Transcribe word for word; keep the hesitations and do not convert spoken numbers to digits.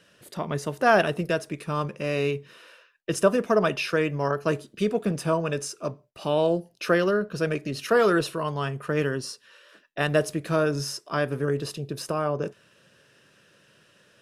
I've taught myself that. I think that's become a it's definitely a part of my trademark. Like, people can tell when it's a Paul trailer because I make these trailers for online creators. And that's because I have a very distinctive style that